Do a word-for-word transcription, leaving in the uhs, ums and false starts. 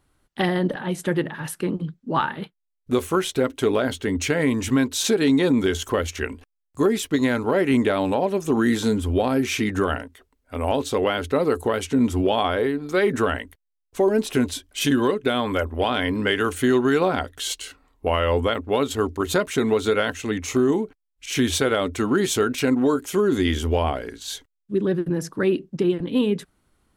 And I started asking why. The first step to lasting change meant sitting in this question. Grace began writing down all of the reasons why she drank, and also asked other questions why they drank. For instance, she wrote down that wine made her feel relaxed. While that was her perception, was it actually true? She set out to research and work through these whys. We live in this great day and age